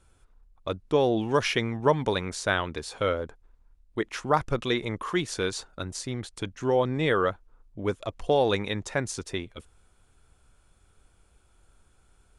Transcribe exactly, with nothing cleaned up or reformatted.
A dull, rushing, rumbling sound is heard, which rapidly increases and seems to draw nearer with appalling intensity.